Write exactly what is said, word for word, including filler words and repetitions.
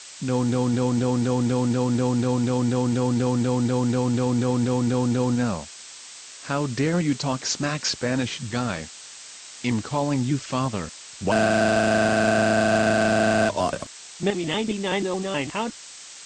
No no no no no no no no no no no no no no no no no no no no no no. How dare you talk smack, Spanish guy? I'm calling you father. Wow. Maybe ninety-nine oh nine. How